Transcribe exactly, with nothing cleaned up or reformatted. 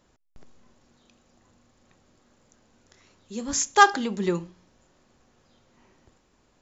я вас так люблю